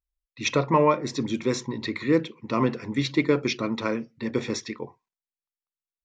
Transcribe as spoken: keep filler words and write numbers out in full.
Die Stadtmauer ist im Südwesten integriert und damit ein wichtiger Bestandteil der Befestigung.